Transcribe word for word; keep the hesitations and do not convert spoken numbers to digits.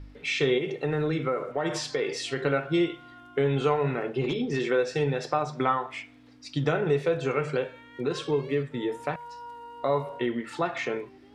shade, and then leave a white space. Je vais colorier une zone grise et je vais laisser un espace blanche, ce qui donne l'effet du reflet. This will give the effect of a reflection